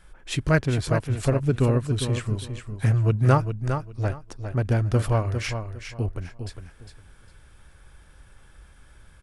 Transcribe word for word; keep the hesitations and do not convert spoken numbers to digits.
She planted herself in front of the door of Lucy's room, and would not let Madame Defarge open it.